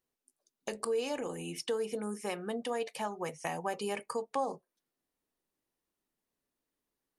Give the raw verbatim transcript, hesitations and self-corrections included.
Y gwir oedd doedden nhw ddim yn dweud celwyddau wedi'r cwbl.